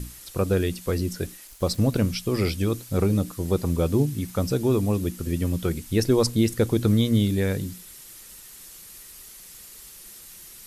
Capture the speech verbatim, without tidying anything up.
продали эти позиции. Посмотрим, что же ждет рынок в этом году, и в конце года, может быть, подведем итоги. Если у вас есть какое-то мнение или